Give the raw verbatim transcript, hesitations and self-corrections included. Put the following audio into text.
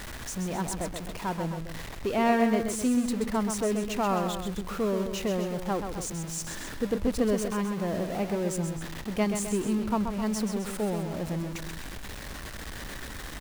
in the aspect of the cabin. The air in it seemed to become slowly charged with the cruel chill of helplessness, with the pitiless anger of egoism against the incomprehensible form of an